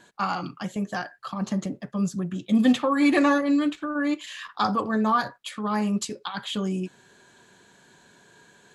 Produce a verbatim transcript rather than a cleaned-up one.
Um, I think that content in I P U Ms would be inventoried in our inventory, uh, but we're not trying to actually